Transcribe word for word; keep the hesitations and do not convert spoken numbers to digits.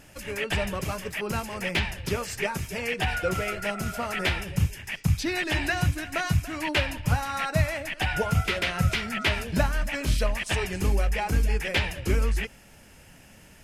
Girls and my pocket full of money, just got paid, there ain't nothing funny. Chilling out with my crew and party, what can I do? Life is short, so you know I've gotta live it. Girls